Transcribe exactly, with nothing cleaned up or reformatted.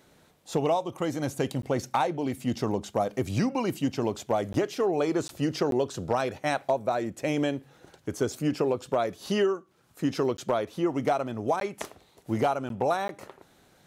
So with all the craziness taking place, I believe future looks bright. If you believe future looks bright, get your latest Future Looks Bright hat of Valuetainment. It says Future Looks Bright here, Future Looks Bright here. We got them in white, we got them in black.